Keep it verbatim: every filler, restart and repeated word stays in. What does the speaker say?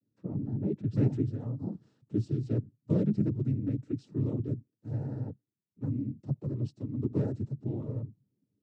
matrix entries now. This is uh, började titta på din matrix reloaded. Uh, men tappade lusten. Men då började jag titta på uh,